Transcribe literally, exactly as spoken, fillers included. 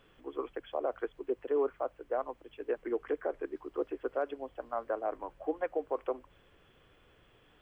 abuzul sexual a crescut de trei ori față de anul precedent. Eu cred că ar trebui cu toții să tragem un semnal de alarmă. Cum ne comportăm